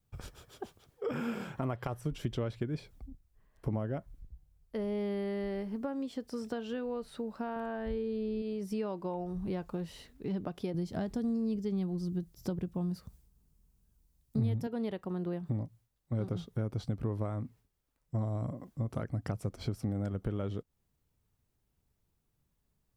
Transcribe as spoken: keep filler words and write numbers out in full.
A na kacu ćwiczyłaś kiedyś? Pomaga? Yy, chyba mi się to zdarzyło, słuchaj, z jogą jakoś, chyba kiedyś, ale to nigdy nie był zbyt dobry pomysł. Nie, mhm. tego nie rekomenduję. No, ja, mhm. też, ja też nie próbowałem. No, no tak, na kaca to się w sumie najlepiej leży.